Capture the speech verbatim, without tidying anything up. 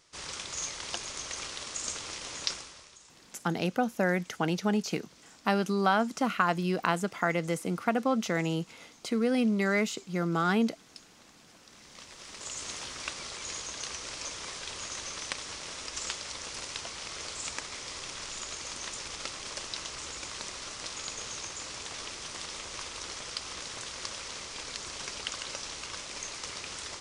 On April third, twenty twenty-two. I would love to have you as a part of this incredible journey to really nourish your mind.